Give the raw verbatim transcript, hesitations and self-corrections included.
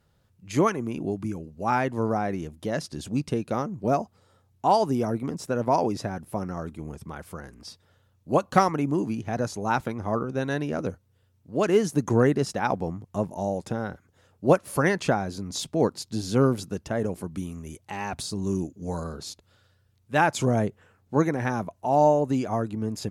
Joining me will be a wide variety of guests as we take on, well, all the arguments that I've always had fun arguing with my friends. What comedy movie had us laughing harder than any other? What is the greatest album of all time? What franchise in sports deserves the title for being the absolute worst? That's right. We're going to have all the arguments